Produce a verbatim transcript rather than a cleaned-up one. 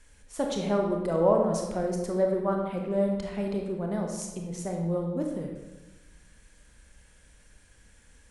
Such a hell would go on, I suppose, till everyone had learned to hate everyone else in the same world with her.